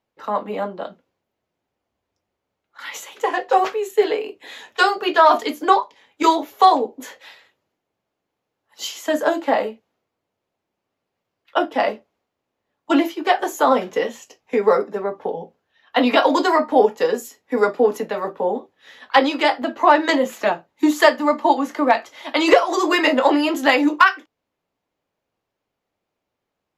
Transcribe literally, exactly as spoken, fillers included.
can't be undone. I say to her, don't be silly, don't be daft, it's not your fault. She says, okay, okay, well, if you get the scientist who wrote the report, and you get all the reporters who reported the report, and you get the Prime Minister who said the report was correct, and you get all the women on the internet who act